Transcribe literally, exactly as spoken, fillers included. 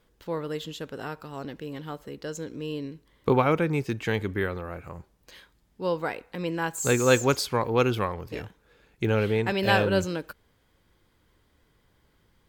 poor relationship with alcohol and it being unhealthy doesn't mean... But why would I need to drink a beer on the ride home? Well, right. I mean, that's... Like, like what's wrong? What is wrong with yeah. you? You know what I mean? I mean, that and... doesn't occur.